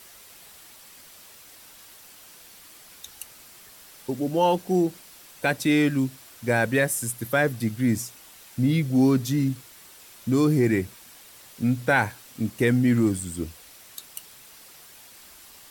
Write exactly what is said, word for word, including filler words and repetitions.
Okpomọkụ kacha elu ga-abịa sixty-five degrees n'igwe ojii na ohere nta nke mmiri ozuzo.